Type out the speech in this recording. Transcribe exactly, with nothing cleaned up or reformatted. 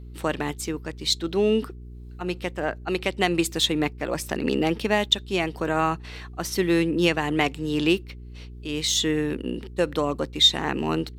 formációkat is tudunk, amiket, a, amiket nem biztos, hogy meg kell osztani mindenkivel, csak ilyenkor a, a szülő nyilván megnyílik, és ö, több dolgot is elmond.